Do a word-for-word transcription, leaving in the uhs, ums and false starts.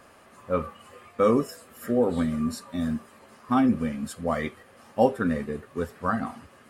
of both forewings and hindwings white, alternated with brown.